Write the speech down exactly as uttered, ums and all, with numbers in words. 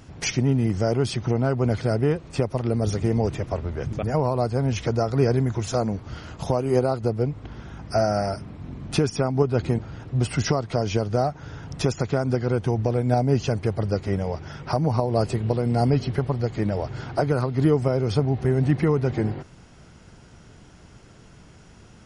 پشکنینی ڤایرۆسی کۆرۆنای بۆ نەکرابێ تێپەڕ لە مەرزەکەیمەوە تێپەڕ ببێت. ناو هاوڵاتیانیش کە داخلی هەرێمی کوردستان و خواری و عێراق دەبن تێستیان بۆ دەکەین بیست و چوار کاتژێردا تێستەکان دەگەڕێتەوە بەڵێننامەیەکیان پێپەڕ دەکەینەوە هەموو هاوڵاتێک بەڵێننامەیەکی پێپەڕ دەکەینەوە ئەگەر هەڵگری و ڤایرۆسە بوو پەیوەندی پێوە دەکەین.